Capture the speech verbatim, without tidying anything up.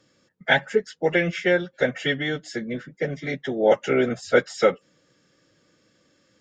Matrix potential contributes significantly to water in such subsystems.